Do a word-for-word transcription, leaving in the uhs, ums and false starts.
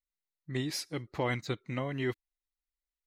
Mies appointed no new